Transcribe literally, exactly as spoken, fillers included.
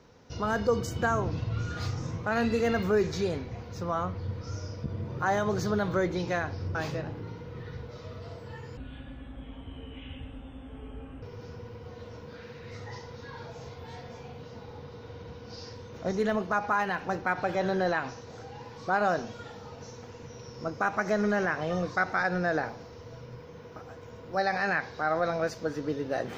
Mga dogs daw. Parang hindi ka na virgin. Gusto mo? Ayaw mo, gusto mo ng virgin ka. Kain ka na. O hindi na magpapaanak, magpapagano na lang. Baron, magpapagano na lang, yung magpapaano na lang. Walang anak, para walang responsibilidad.